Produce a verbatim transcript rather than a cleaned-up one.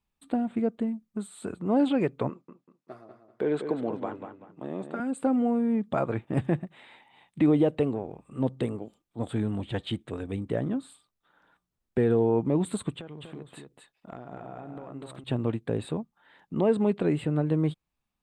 Está, fíjate, es es no es reguetón, Ajá, ajá, pero es pero es como como urbano. urbano. Bueno, está Eh, está muy padre. Digo, ya tengo no tengo, no soy un muchachito de veinte años, pero me gusta escucharlos, escucharlos, fíjate. fíjate. Ah, ando Ah, ando ando, ando. escuchando ahorita eso. No es muy tradicional de México,